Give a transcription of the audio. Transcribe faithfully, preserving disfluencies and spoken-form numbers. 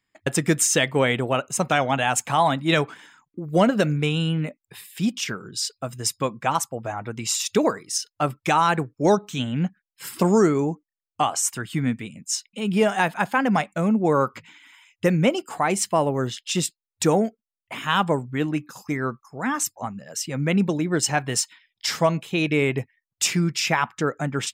That's a good segue to what something I wanted to ask Colin. You know, one of the main features of this book, Gospel Bound, are these stories of God working through us, through human beings. And, you know, I've, I found in my own work that many Christ followers just don't have a really clear grasp on this. You know, many believers have this truncated two-chapter understanding